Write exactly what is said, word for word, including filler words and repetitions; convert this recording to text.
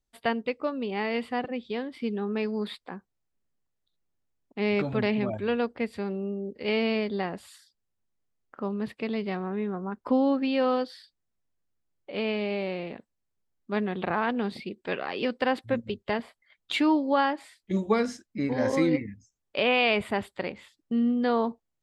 bastante comida de esa región, si no me gusta. Eh, por ¿Cómo ejemplo, cuál? lo que son eh, las, ¿cómo es que le llama mi mamá? Cubios, eh, bueno, el rábano sí, pero hay otras pepitas, chuguas, Uvas y las uy, ibias. esas tres. No.